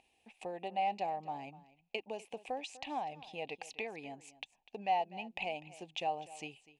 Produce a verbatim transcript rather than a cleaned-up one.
Ferdinand Armine. It was the first time he had experienced the maddening pangs of jealousy.